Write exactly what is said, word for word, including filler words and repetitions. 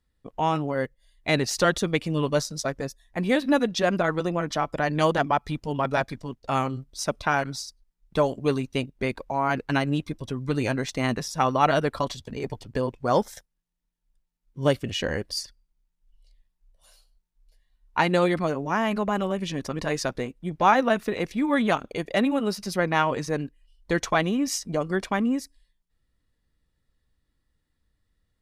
onward, and it starts with making little lessons like this. And here's another gem that I really want to drop that I know that my people, my Black people, um, sometimes don't really think big on, and I need people to really understand this is how a lot of other cultures have been able to build wealth. Life insurance. I know you're probably like, why I ain't gonna buy no life insurance? Let me tell you something. You buy life, if you were young, if anyone listening to this right now is in their twenties, younger twenties,